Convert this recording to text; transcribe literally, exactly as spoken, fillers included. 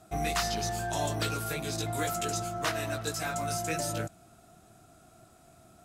Mixtures, all middle fingers to grifters, running up the tab on a spinster.